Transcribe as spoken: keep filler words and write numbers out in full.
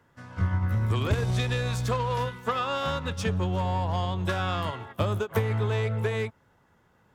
The legend is told from the Chippewa on down of the big lake they